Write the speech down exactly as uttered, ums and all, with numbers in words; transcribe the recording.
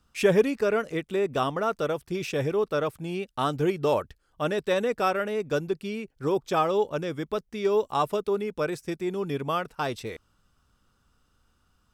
શહેરીકરણ એટલે ગામડા તરફથી શહેરો તરફની આંધળી દોટ અને તેને કારણે ગંદકી, રોગચાળો અને વિપત્તિઓ, આફતોની પરિસ્થિતિનું નિર્માણ થાય છે.